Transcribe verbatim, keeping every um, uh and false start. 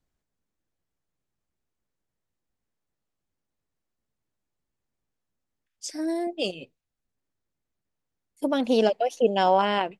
ใช่คือบางทีเราก็คิดนะว่า